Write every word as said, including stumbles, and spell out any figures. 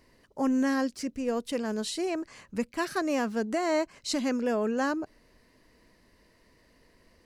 עונה על ציפיות של אנשים, וכך אני אוודא שהם לעולם